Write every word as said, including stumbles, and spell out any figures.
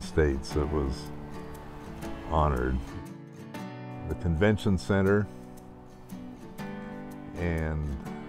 States that was honored. The convention center and